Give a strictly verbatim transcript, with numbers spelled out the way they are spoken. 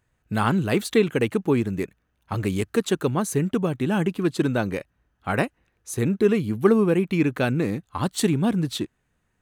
நான் லைஃப்ஸ்டைல் கடைக்கு போயிருந்தேன், அங்க எக்கச்சக்கமா சென்ட் பாட்டில அடுக்கி வச்சிருந்தாங்க. அட! சென்டுல இவ்வளவு வெரைட்டி இருக்கான்னு ஆச்சரியமா இருந்துச்சு.